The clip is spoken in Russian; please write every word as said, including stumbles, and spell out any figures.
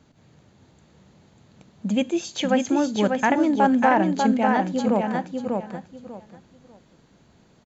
две тысячи восьмой год. Армин ван Барен, чемпионат Европы.